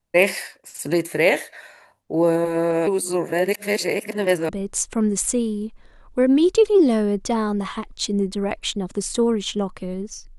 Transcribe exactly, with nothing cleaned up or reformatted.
فراخ، صينية فراخ والزرادة فيها كده بيضة. Bits from the sea were immediately lowered down the hatch in the direction of the storage lockers.